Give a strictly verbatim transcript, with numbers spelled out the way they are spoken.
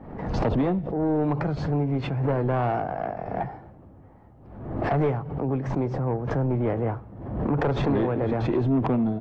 ¿Estás bien? وما كرهتش تغني لي شي وحده على عليها، نقول لك سميتها وتغني لي عليها، ما كرهتش نقول عليها. شي اسم يكون